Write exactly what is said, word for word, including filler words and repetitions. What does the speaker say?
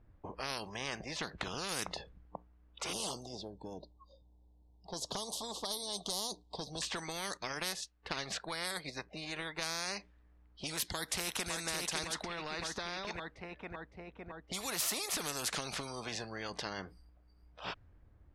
Oh man, these are good. Damn, these are good. Because Kung Fu Fighting I get, because Mister Moore, artist, Times Square, he's a theater guy. He was partaking in that Times Square lifestyle. You would have seen some of those Kung Fu movies in real time.